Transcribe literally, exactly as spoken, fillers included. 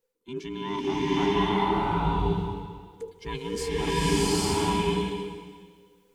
Engineer online. J N C.